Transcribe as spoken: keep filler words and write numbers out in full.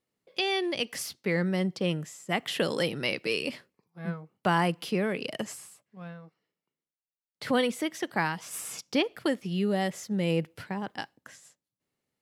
In experimenting sexually, maybe. Wow. Bi-curious. Wow. twenty-six across. Stick with U S made products.